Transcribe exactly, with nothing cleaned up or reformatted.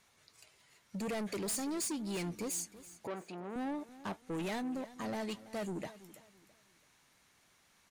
Durante los años siguientes, continuó apoyando a la dictadura.